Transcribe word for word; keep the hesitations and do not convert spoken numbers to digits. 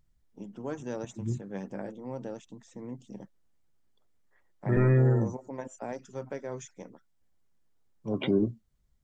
E duas delas têm que Uhum. ser verdade e uma delas tem que ser mentira. Aí eu vou, eu Hum, vou começar e tu vai pegar o esquema, tá ok. bom?